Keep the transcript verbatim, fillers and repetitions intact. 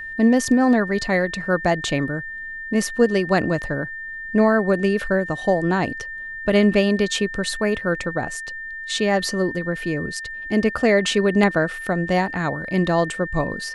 When Miss Milner retired to her bedchamber, Miss Woodley went with her. Nora would leave her the whole night, but in vain did she persuade her to rest. She absolutely refused, and declared she would never from that hour indulge repose.